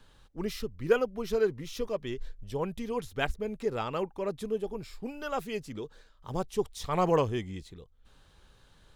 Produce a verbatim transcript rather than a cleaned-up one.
উনিশশো বিরানব্বই সালের বিশ্বকাপে জন্টি রোডস ব্যাটসম্যানকে রান আউট করার জন্য যখন শূন্যে লাফিয়েছিল, আমার চোখ ছানাবড়া হয়ে গিয়েছিল।